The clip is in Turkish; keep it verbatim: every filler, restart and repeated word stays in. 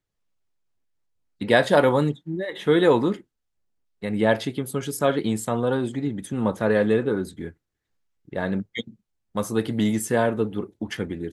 E, Gerçi arabanın içinde şöyle olur. Yani yer çekimi sonuçta sadece insanlara özgü değil, bütün materyallere de özgü. Yani bugün masadaki bilgisayar da dur, uçabilir.